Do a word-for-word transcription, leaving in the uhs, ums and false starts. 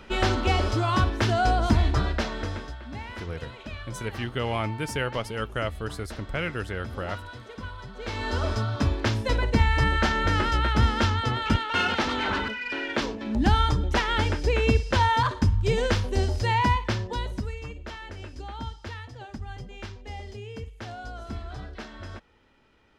Later. Instead, if you go on this Airbus aircraft versus competitors' aircraft,